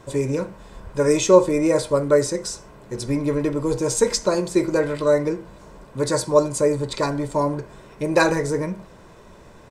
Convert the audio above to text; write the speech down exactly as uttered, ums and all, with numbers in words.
of area. The ratio of area is one by six. It's been given to you because there are six times the equilateral triangle which are small in size, which can be formed in that hexagon.